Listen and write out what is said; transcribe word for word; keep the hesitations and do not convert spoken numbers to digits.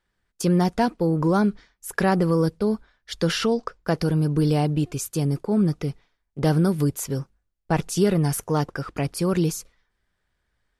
Темнота по углам скрадывала то, что шелк, которыми были обиты стены комнаты, давно выцвел, портьеры на складках протерлись,